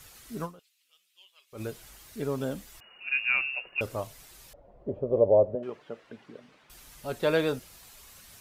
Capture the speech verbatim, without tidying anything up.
इन्होंने दो साल पहले इन्होंने था, इफजलाबाद ने जो एक्सेप्ट किया, आज चले गए।